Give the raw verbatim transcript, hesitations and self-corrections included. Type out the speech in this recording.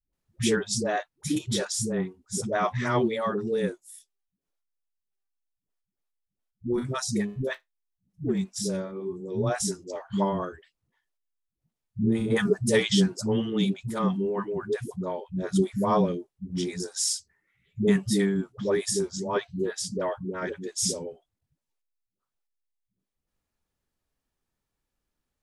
scriptures that teach us things about how we are to live. We must confess doing so. The lessons are hard. The invitations only become more and more difficult as we follow Jesus into places like this dark night of his soul.